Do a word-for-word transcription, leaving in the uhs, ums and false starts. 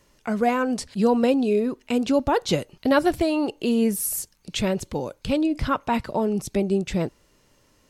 around your menu and your budget. Another thing is transport. Can you cut back on spending transport?